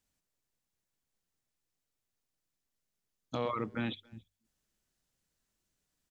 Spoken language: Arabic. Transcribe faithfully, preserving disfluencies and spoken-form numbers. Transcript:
اه ربنا يشفيك.